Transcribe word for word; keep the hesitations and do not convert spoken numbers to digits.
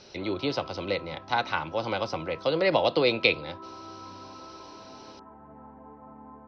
เห็นอยู่ที่ประสบความสำเร็จเนี่ยถ้าถามเขาทำไมเขาสำเร็จเขาจะไม่ได้บอกว่าตัวเองเก่งนะ